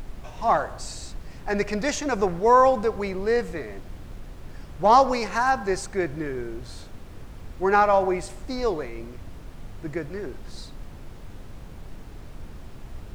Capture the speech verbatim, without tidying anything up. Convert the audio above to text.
hearts and the condition of the world that we live in, while we have this good news, we're not always feeling the good news.